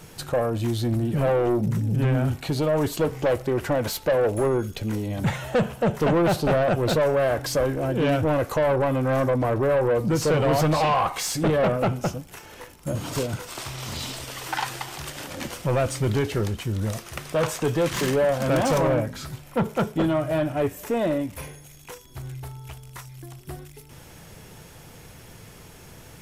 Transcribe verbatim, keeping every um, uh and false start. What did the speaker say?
cars using the O, yeah, because it always looked like they were trying to spell a word to me, and the worst of that was O X. I, I didn't yeah. want a car running around on my railroad that said it was an ox. Yeah. So, that, uh, well, that's the ditcher that you've got. That's the ditcher, yeah. And that's that O X. One, you know, and I think